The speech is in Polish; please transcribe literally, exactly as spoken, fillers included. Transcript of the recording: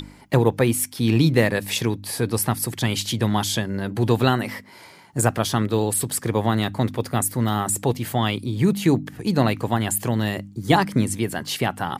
europejski lider wśród dostawców części do maszyn budowlanych. Zapraszam do subskrybowania kont podcastu na Spotify i YouTube i do lajkowania strony Jak nie zwiedzać świata